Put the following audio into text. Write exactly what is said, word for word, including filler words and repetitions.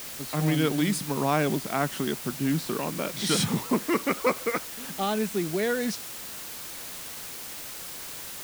That's I mean, at least Mariah was actually a producer on that show. Honestly, where is